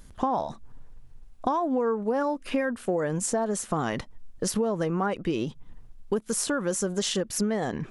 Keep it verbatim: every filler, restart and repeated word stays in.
Paul. All were well cared for and satisfied, as well they might be, with the service of the ship's men.